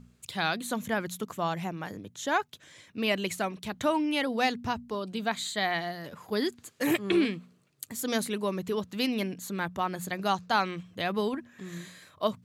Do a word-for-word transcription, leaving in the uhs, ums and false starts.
hög som för övrigt står kvar hemma i mitt kök med liksom kartonger och wellpapp och diverse skit mm. som jag skulle gå med till återvinningen som är på andra sidan gatan där jag bor. Mm. Och